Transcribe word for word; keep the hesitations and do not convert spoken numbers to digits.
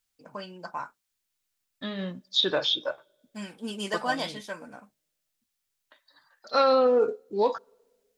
婚姻的话。嗯，是的，是的。嗯，你你的观点是什么呢？呃，我